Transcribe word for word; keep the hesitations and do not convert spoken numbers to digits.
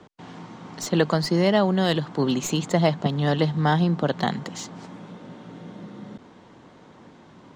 Se lo considera uno de los publicistas españoles más importantes.